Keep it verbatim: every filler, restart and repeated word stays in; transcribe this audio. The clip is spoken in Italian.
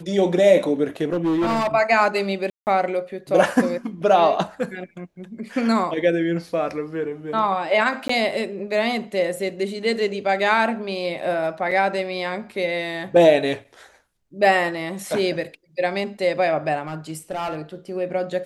dio greco perché proprio io... No, pagatemi per farlo piuttosto. Bra- Brava, No, pagatemi per farlo, è vero, è vero. no, e anche eh, veramente se decidete di pagarmi, eh, pagatemi anche Bene. bene, sì, perché veramente poi vabbè, la magistrale, tutti quei project